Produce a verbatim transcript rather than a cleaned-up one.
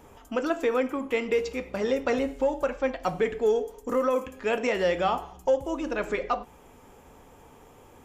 मतलब seven to ten days के पहले पहले फोर परसेंट अपडेट को रोल आउट कर दिया जाएगा ओप्पो की तरफ से। अब